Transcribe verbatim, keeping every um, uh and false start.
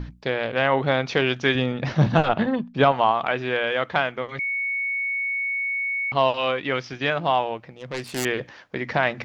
对，但是我可能确实最近比较忙，而且要看的东西，然后有时间的话，我肯定会去会去看一看。